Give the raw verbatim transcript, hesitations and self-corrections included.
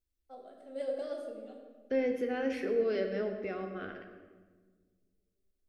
好吧，他没有告诉你啊。对，其他的食物也没有标嘛。